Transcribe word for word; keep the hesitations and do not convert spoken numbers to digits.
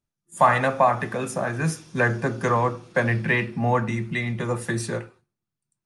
Finer particle sizes let the grout penetrate more deeply into the fissure.